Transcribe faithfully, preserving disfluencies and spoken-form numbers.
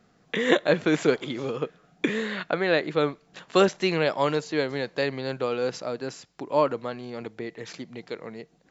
I feel so evil I mean like if I'm first thing right honestly I win a ten million dollars I'll just put all the money on the bed and sleep naked on it